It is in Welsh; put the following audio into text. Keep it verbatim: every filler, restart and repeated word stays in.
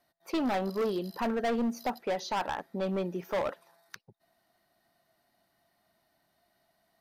Teimlai'n flin pan fyddai hi'n stopio siarad neu mynd i ffwrdd.